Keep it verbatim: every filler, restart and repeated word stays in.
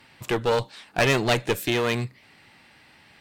comfortable. I didn't like the feeling